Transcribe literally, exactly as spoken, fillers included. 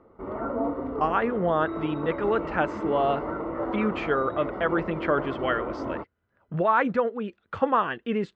I want the Nikola Tesla future of everything charges wirelessly. Why don't we? Come on, it is